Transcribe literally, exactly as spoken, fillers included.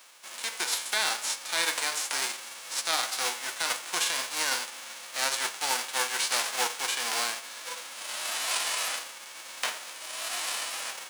keep this fence tight against the stock, so you're kind of pushing in as you're pulling toward yourself or pushing away.